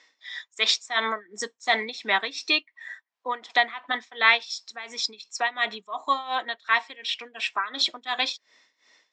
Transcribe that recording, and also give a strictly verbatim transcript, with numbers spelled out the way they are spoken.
sechzehn, siebzehn nicht mehr richtig. Und dann hat man vielleicht, weiß ich nicht, zweimal die Woche eine Dreiviertelstunde Spanischunterricht.